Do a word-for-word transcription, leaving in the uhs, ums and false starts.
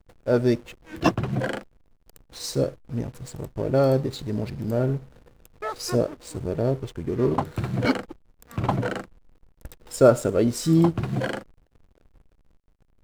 avec ça. Merde, ça, ça va pas là. Décidément, j'ai du mal. Ça, ça va là, parce que YOLO. Ça, ça va ici.